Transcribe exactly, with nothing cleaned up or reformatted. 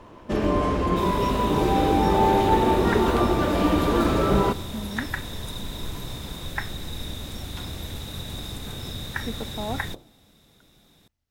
Sí, por favor.